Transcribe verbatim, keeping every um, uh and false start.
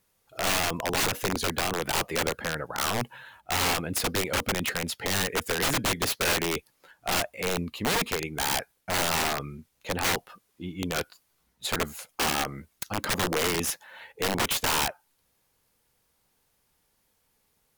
Um, a lot of things are done without the other parent around. Um, and so being open and transparent, if there is a big disparity uh, in communicating that, um, can help, you know, sort of um, uncover ways in which that